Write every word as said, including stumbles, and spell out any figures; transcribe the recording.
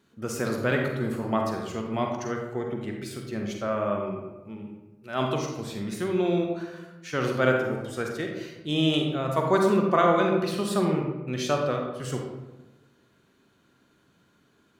да се разбере като информация, защото малко човек, който ги е писал тия неща, не знам точно какво си е мислил, но ще разберете в последствие. И а, това, което съм направил е, написал съм нещата, в смисъл,